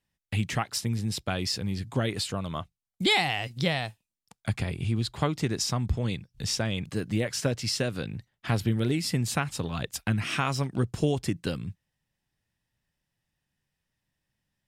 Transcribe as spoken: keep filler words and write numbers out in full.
He tracks things in space, and he's a great astronomer. Yeah, yeah. Okay, he was quoted at some point as saying that the X thirty-seven has been releasing satellites and hasn't reported them.